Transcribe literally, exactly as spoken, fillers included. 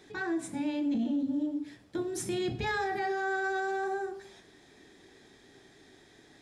पास है नहीं तुमसे प्यारा।